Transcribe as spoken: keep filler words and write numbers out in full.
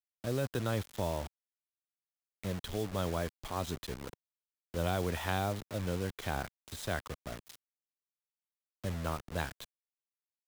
I let the knife fall and told my wife positively that I would have another cat to sacrifice, and not that.